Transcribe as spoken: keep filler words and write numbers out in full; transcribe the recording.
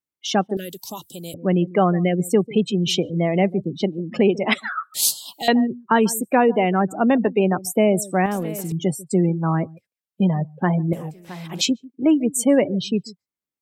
shoved a load of crap in it when he'd gone, and there was still pigeon shit in there and everything. She hadn't even cleared it out. um, I used to go there, and I'd, I remember being upstairs for hours and just doing like, you know, playing little. And she'd leave you to it, and she'd